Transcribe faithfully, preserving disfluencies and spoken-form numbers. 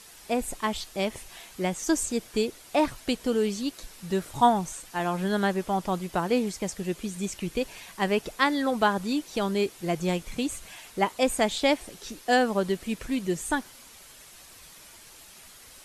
S H F, la Société herpétologique de France. Alors je n'en avais pas entendu parler jusqu'à ce que je puisse discuter avec Anne Lombardi qui en est la directrice, la S H F qui œuvre depuis plus de cinq